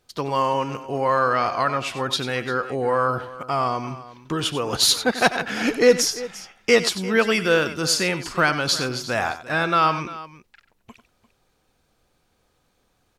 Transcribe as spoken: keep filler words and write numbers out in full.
Stallone or uh, Arnold Schwarzenegger or um, Bruce Willis. it's it's really the, the same premise as that. And um,